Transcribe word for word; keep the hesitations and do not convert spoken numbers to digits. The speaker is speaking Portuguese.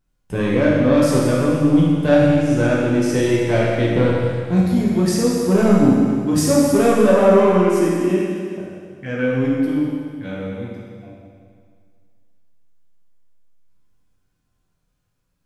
Tá ligado? Nossa, eu dava muita risada nesse aí, cara, que ele tava, aqui, você é o frango, você é o frango da maromba, não sei o quê. Era muito, cara, muito bom.